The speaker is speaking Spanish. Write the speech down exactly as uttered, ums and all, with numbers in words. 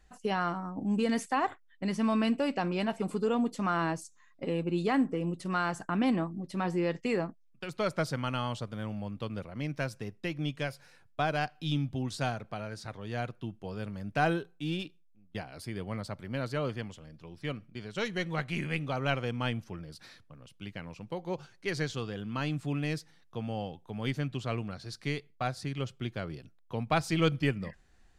hacia un bienestar en ese momento y también hacia un futuro mucho más eh, brillante y mucho más ameno, mucho más divertido. Entonces, toda esta semana vamos a tener un montón de herramientas, de técnicas para impulsar, para desarrollar tu poder mental y ya, así de buenas a primeras, ya lo decíamos en la introducción. Dices, hoy vengo aquí, vengo a hablar de mindfulness. Bueno, explícanos un poco qué es eso del mindfulness. Como, como dicen tus alumnas, es que Patxi lo explica bien. Con Patxi lo entiendo.